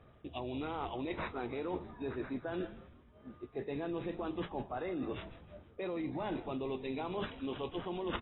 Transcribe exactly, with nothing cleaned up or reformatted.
a, una, a un extranjero necesitan que tengan no sé cuántos comparendos, pero igual cuando lo tengamos nosotros somos los